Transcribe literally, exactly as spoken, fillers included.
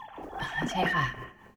อา ใช่ค่ะ